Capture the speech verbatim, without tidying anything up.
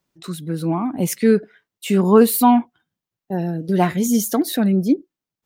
tous besoin? Est-ce que tu ressens, heu, de la résistance sur LinkedIn?